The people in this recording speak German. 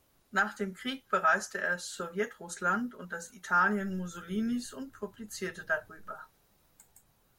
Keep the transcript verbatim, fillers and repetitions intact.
Nach dem Krieg bereiste er Sowjetrussland und das Italien Mussolinis und publizierte darüber.